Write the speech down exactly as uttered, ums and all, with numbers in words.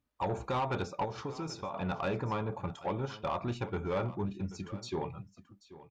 Aufgabe des Ausschusses war eine allgemeine Kontrolle staatlicher Behörden und Institutionen.